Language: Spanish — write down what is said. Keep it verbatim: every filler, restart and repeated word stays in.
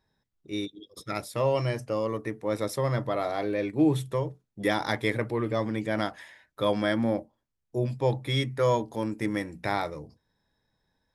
y los sazones, todos los tipos de sazones para darle el gusto. Ya aquí en República Dominicana comemos un poquito condimentado.